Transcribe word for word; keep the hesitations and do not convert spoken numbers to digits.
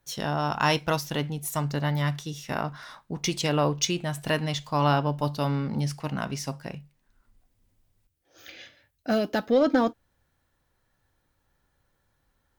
aj prostredníctvom teda nejakých učiteľov, či na strednej škole, alebo potom neskôr na vysokej? Tá pôvodná